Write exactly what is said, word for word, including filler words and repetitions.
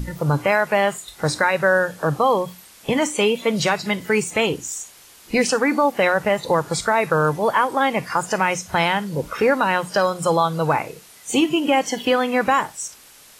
and from a therapist, prescriber, or both in a safe and judgment-free space. Your Cerebral therapist or prescriber will outline a customized plan with clear milestones along the way, so you can get to feeling your best.